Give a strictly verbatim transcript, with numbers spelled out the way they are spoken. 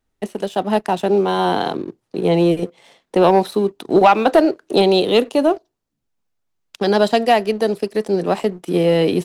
الناس اللي شبهك عشان ما يعني تبقى مبسوط. وعامةً يعني غير كده أنا باشجّع جدًا فكرة إن الواحد ي